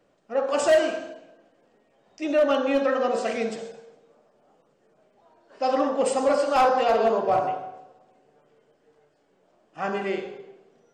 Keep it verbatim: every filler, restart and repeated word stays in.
र कसरी तिनीहरुमा नियन्त्रण गर्न सकिन्छ तदनुरूपको संरचनाहरू तयार गर्नुपर्ने हामीले